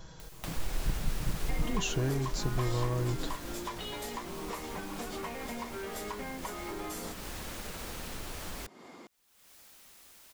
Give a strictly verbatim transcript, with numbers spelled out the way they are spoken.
Пришельцы бывают.